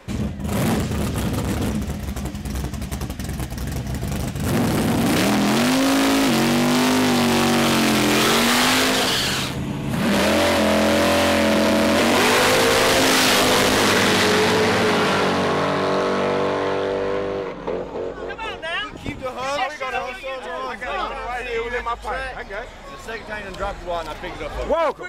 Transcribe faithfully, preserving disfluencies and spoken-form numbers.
My pipe. Okay. The second time you dropped the wall and I picked it up. Welcome.